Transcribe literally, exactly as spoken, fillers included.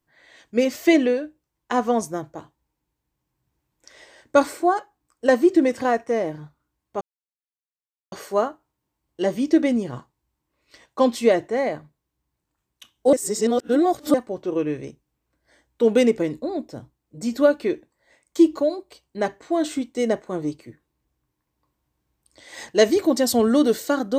Mais fais-le, avance d'un pas. Parfois, la vie te mettra à terre. Parfois, la vie te bénira. Quand tu es à terre, oh, c'est de long pour te relever. Tomber n'est pas une honte. Dis-toi que quiconque n'a point chuté n'a point vécu. La vie contient son lot de fardeaux